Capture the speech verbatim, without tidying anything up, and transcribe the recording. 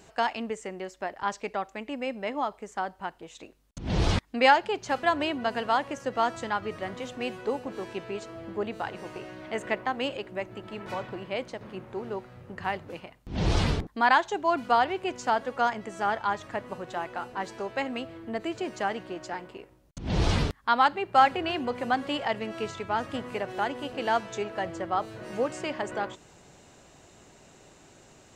का NBC news पर आज के टॉप ट्वेंटी में मैं हूं आपके साथ भाग्यश्री। बिहार के छपरा में मंगलवार की सुबह चुनावी रंजिश में दो गुटों के बीच गोलीबारी हो गई। इस घटना में एक व्यक्ति की मौत हुई है जबकि दो लोग घायल हुए हैं। महाराष्ट्र बोर्ड बारहवीं के छात्रों का इंतजार आज खत्म हो जाएगा। आज दोपहर में नतीजे जारी किए जाएंगे। आम आदमी पार्टी ने मुख्यमंत्री अरविंद केजरीवाल की गिरफ्तारी के खिलाफ जेल का जवाब वोट से हस्ताक्षर